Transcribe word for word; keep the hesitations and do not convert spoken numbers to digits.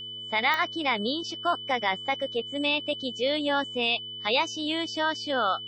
サラ・アキラ民主国家合作決命的重要性、林優勝主王。